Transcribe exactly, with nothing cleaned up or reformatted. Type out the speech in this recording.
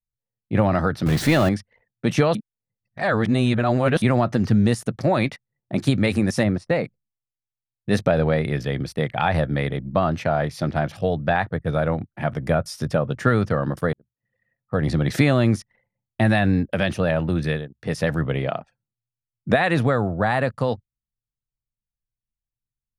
You don't want to hurt somebody's feelings, but you also even don't want to, you don't want them to miss the point and keep making the same mistake. This, by the way, is a mistake I have made a bunch. I sometimes hold back because I don't have the guts to tell the truth, or I'm afraid of hurting somebody's feelings. And then eventually I lose it and piss everybody off. That is where radical